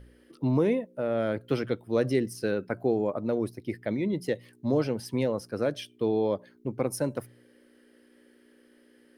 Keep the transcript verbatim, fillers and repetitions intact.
Мы, э, тоже как владельцы такого одного из таких комьюнити, можем смело сказать, что, ну, процентов